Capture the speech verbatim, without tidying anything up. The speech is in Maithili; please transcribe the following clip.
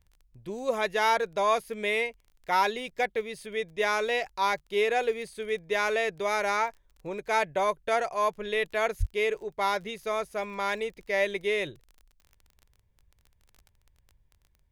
दू हजार दसमे कालीकट विश्वविद्यालय आ केरल विश्वविद्यालय द्वारा हुनका डॉक्टर ऑफ लेटर्स केर उपाधिसँ सम्मानित कयल गेल।